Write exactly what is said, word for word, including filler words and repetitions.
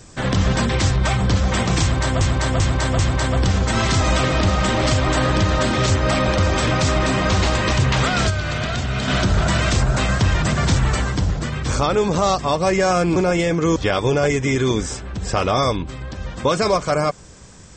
خانم ها آقایان، جوانای امروز، جوانای دیروز، سلام. بازم آخر